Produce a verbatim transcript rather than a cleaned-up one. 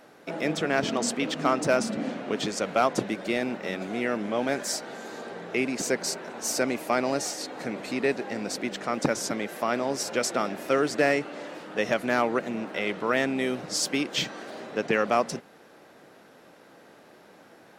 International Speech Contest, which is about to begin in mere moments. eighty-six semifinalists competed in the speech contest semifinals just on Thursday. They have now written a brand new speech that they're about to